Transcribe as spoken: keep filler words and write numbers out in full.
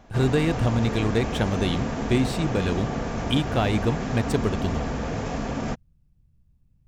ഹൃദയധമനികളുടെ ക്ഷമതയും പേശീബലവും ഈ കായികം മെച്ചപ്പെടുത്തുന്നു.